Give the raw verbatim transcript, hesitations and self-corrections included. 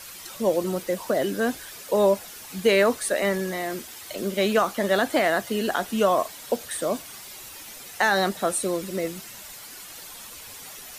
hård mot dig själv. Och det är också en, en grej jag kan relatera till, att jag också är en person som är